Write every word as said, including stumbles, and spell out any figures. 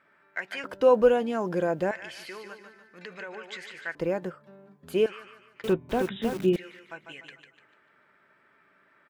А тех, кто оборонял города и села в добровольческих отрядах, тех, кто также верил в победу.